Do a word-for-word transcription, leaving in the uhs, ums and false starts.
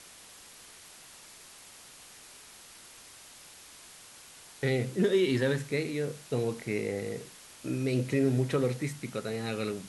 Eh, no, y, y ¿sabes qué? Yo como que me inclino mucho a lo artístico, también hago algo